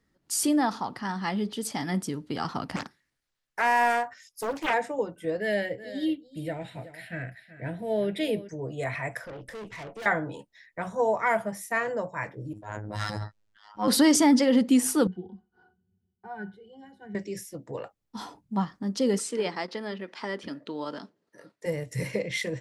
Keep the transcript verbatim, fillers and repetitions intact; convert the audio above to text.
新的好看还是之前的几部比较好看？啊，总体来说，我觉得一比较好看，然后这一部也还可以，可以排第二名。然后二和三的话就一般吧。哦，所以现在这个是第四部。啊，这应该算是第四部了。哦，哇，那这个系列还真的是拍的挺多的。对对，是的。